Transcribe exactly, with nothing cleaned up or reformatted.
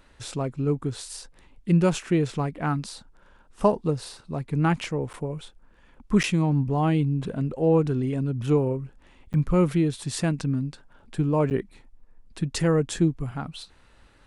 like locusts, industrious like ants, thoughtless like a natural force, pushing on blind and orderly and absorbed, impervious to sentiment, to logic, to terror too perhaps.